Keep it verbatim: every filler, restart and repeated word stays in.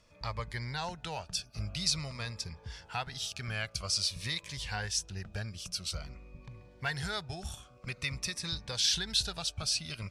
Aber genau dort, in diesen Momenten, habe ich gemerkt, was es wirklich heißt, lebendig zu sein. Mein Hörbuch mit dem Titel »Das Schlimmste, was passieren